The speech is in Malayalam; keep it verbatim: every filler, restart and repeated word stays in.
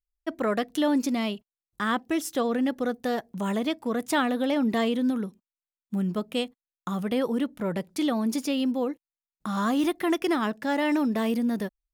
പ്രൊഡക്ട് ലോഞ്ചിനായി ആപ്പിൾ സ്റ്റോറിന് പുറത്ത് വളരെ കുറച്ച് ആളുകളേ ഉണ്ടായിരുന്നുള്ളൂ. മുൻപൊക്കെ അവിടെ ഒരു പ്രൊഡക്ട് ലോഞ്ച് ചെയ്യുമ്പോൾ ആയിരക്കണക്കിന് ആൾക്കാരാണ് ഉണ്ടായിരുന്നത്.